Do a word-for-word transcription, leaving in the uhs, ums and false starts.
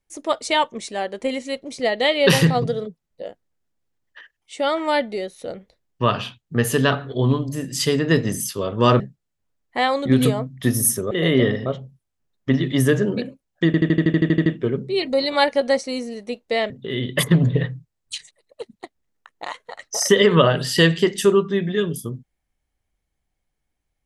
spa- şey yapmışlardı. Telif etmişlerdi. Her yerden kaldırılmıştı. Şu an var diyorsun. Var. Mesela onun di- şeyde de dizisi var. Var. He, onu biliyorum. YouTube dizisi var. İyi var. Bili izledin mi? Bir, Bir, bir, bir, bir, bir, bir- bir bölüm. bir bölüm arkadaşla izledik, ben. İyi. Şey var. Şevket Çoruhlu'yu biliyor musun?